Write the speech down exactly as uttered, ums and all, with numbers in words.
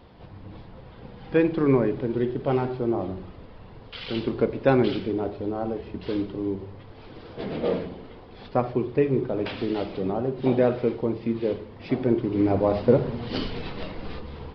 Pentru noi, pentru echipa națională, pentru capitanul echipei naționale și pentru staful tehnic al echipei naționale, cum de altfel consider și pentru dumneavoastră,